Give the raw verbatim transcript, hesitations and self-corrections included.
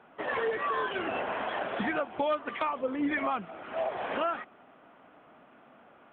You see the pause? I can't believe it, man. Huh?